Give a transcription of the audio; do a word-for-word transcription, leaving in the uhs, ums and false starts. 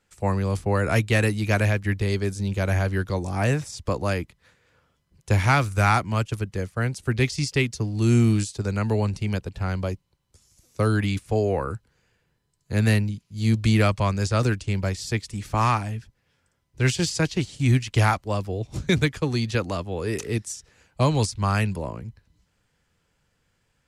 formula for it. I get it. You got to have your Davids and you got to have your Goliaths, but like to have that much of a difference for Dixie State to lose to the number one team at the time by thirty-four, and then you beat up on this other team by sixty-five. There's just such a huge gap level in the collegiate level. It, it's almost mind blowing.